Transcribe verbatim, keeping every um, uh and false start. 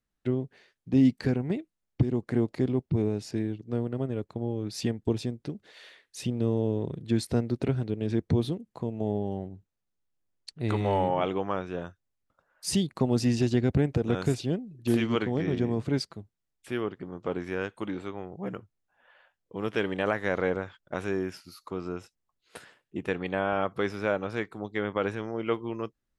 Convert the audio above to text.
quiero dedicarme, pero creo que lo puedo hacer no de una manera como cien por ciento, sino yo estando trabajando en ese pozo como... eh, Como algo más ya. sí, como si se llega a presentar la Ah, s- ocasión, yo sí, digo como, bueno, yo me porque, ofrezco. sí, porque me parecía curioso como, bueno, uno termina la carrera, hace sus cosas y termina, pues, o sea, no sé, como que me parece muy loco uno